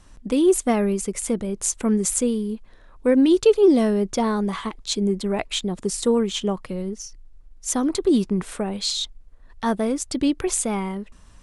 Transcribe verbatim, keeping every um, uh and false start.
These various exhibits from the sea were immediately lowered down the hatch in the direction of the storage lockers, some to be eaten fresh, others to be preserved.